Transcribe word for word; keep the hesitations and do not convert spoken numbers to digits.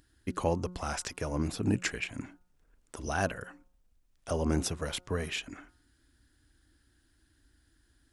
be called the plastic elements of nutrition, the latter, elements of respiration.